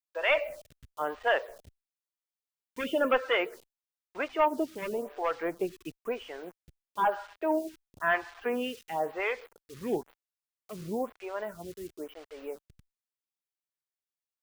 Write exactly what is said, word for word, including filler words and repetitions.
Correct answer. Question number six. Which of the following quadratic equations has two and three as its root? अब root given है, हमें तो equation चाहिए.